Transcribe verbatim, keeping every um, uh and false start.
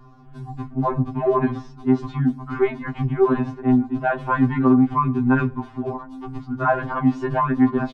One motive is to create your to-do list, and that's why you're going to be finding the night before. So by the time you sit down at your desk,